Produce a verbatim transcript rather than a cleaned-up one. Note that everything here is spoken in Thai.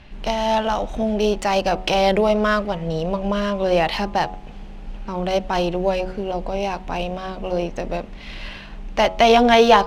แกเราคงดีใจกับแกด้วยมากกว่านี้มากๆเลยอะถ้าแบบเราได้ไปด้วยคือเราก็อยากไปมากเลยแต่แบบแต่แต่ยังไงอยาก